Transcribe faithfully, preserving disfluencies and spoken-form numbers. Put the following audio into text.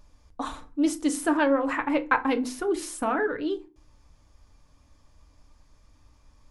Oh, Mister Cyril, I, I, I'm so sorry.